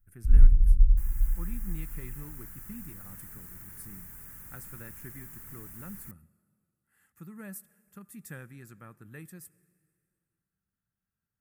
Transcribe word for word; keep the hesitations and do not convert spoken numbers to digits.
of his lyrics, or even the occasional Wikipedia article that we've seen, as for their tribute to Claude Lanzmann. For the rest, Topsy Turvy is about the latest